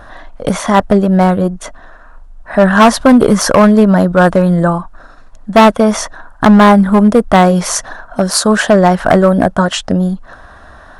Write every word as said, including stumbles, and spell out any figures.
is happily married. Her husband is only my brother-in-law. That is, a man whom the ties of social life alone attach to me.